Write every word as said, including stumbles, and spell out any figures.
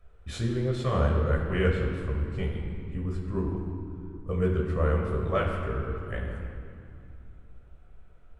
Receiving a sign of acquiescence from the king, he withdrew, amid the triumphant laughter of Anne.